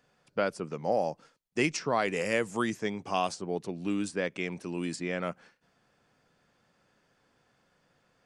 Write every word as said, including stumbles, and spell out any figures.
bets of them all. They tried everything possible to lose that game to Louisiana.